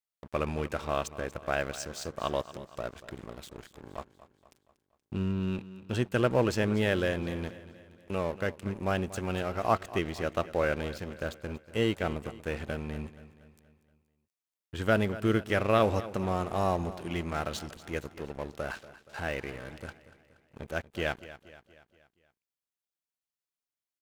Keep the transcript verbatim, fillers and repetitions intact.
paljon muita haasteita päivässä, jos olet aloittanut päivässä kylmällä suihkulla. Mm, no sitten levolliseen mieleen, niin no kaikki mainitsemani aika aktiivisia tapoja, niin se mitä sitten ei kannata tehdä, niin olisi hyvä niin kuin pyrkiä rauhoittamaan aamut ylimääräisiltä tietoturvalta ja häiriöiltä. Nyt äkkiä